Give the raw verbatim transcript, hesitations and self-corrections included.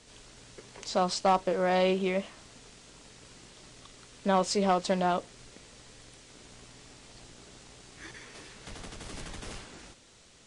So I'll stop it right here. Now let's see how it turned out.